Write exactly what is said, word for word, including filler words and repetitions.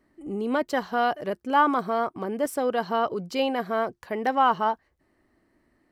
निमचः, रत्लामः, मन्दसौरः, उज्जैनः, खण्डवाः